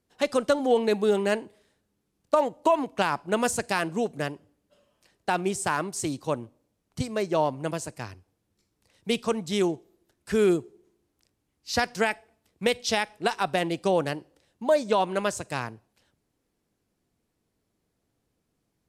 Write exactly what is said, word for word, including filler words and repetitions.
ให้คนทั้งมวลในเมืองนั้นต้องก้มกราบนมัสการรูปนั้นแต่มี สามสี่ คนที่ไม่ยอมนมัสการมีคนยิวคือชัดแรกเมชแชกและอเบดเนโกนั้นไม่ยอมนมัสการ